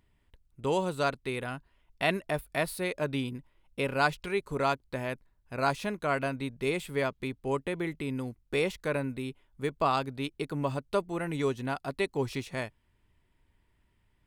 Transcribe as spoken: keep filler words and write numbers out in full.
ਦੋ ਹਜ਼ਾਰ ਤੇਰਾਂ ਐੱਨ ਐੱਫ ਐੱਸ ਏ ਅਧੀਨ ਇਹ ਰਾਸ਼ਟਰੀ ਖੁਰਾਕ ਤਹਿਤ ਰਾਸ਼ਨ ਕਾਰਡਾਂ ਦੀ ਦੇਸ਼ ਵਿਆਪੀ ਪੋਰਟੇਬਿਲਟੀ ਨੂੰ ਪੇਸ਼ ਕਰਨ ਦੀ ਵਿਭਾਗ ਦੀ ਇੱਕ ਮਹੱਤਵਪੂਰਣ ਯੋਜਨਾ ਅਤੇ ਕੋਸ਼ਿਸ਼ ਹੈ।